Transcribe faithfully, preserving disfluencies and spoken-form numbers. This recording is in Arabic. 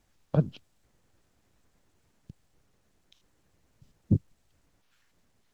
اتفضل.